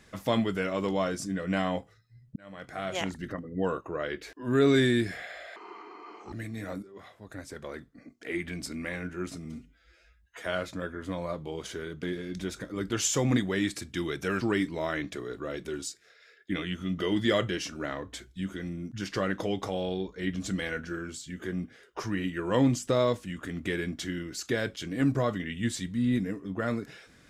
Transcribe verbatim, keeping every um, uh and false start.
have fun with it. Otherwise, you know, now, now my passion yeah. is becoming work, right? Really, I mean, you know, what can I say about like agents and managers and cast records and all that bullshit? It, it just like, there's so many ways to do it. There's a straight line to it, right? There's, you know, you can go the audition route. You can just try to cold call agents and managers. You can create your own stuff. You can get into sketch and improv. You can do U C B and ground.